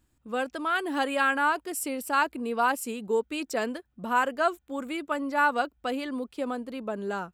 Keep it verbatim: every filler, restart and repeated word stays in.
वर्तमान हरियाणाक सिरसाक निवासी गोपी चन्द भार्गव पूर्वी पंजाबक पहिल मुख्यमन्त्री बनलाह।